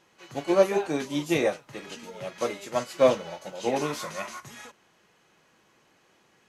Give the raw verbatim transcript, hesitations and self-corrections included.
僕がよく ディージェー やってる時にやっぱり一番使うのはこのロールですよね。